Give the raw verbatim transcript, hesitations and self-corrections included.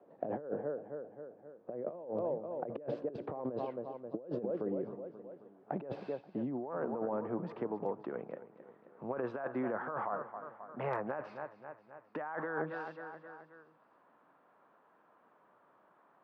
That hurt, hurt, hurt, hurt, hurt. Like, oh, oh, I guess this promise wasn't for you. I guess you weren't the one who was capable of doing it. And what does that do to her heart? Man, that's daggers.